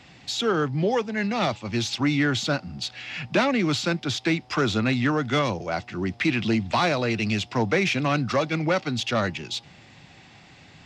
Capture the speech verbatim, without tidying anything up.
served more than enough of his three-year sentence. Downey was sent to state prison a year ago after repeatedly violating his probation on drug and weapons charges.